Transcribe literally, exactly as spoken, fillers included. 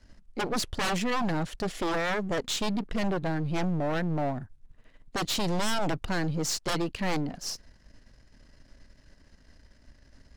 It was pleasure enough to feel that she depended on him more and more, that she leaned upon his steady kindness.